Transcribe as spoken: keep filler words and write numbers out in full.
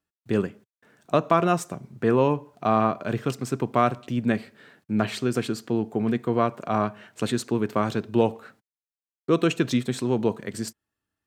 byli. Ale pár nás tam bylo a rychle jsme se po pár týdnech našli, začali spolu komunikovat a začali spolu vytvářet blog. Bylo to ještě dřív, než slovo blog existovalo.